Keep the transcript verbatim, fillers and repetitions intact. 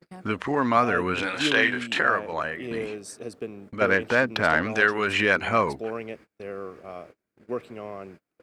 The poor mother was in a state of terrible agony, is, has been but at that time there was yet hope. Exploring it, they're uh, working on